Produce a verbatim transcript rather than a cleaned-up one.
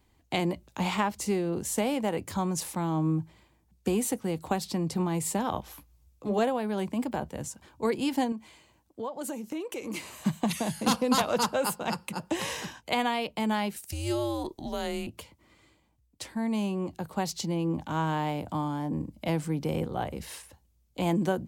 And I have to say that it comes from basically a question to myself. What do I really think about this? Or even, what was I thinking? you know, just like, and I and I feel like turning a questioning eye on everyday life and the